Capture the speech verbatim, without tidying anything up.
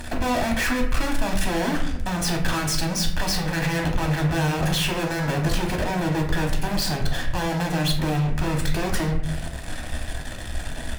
"Well, actually, proof I fear," answered Constance, pressing her hand upon her brow as she remembered that he could only be proved innocent by another's being proved guilty.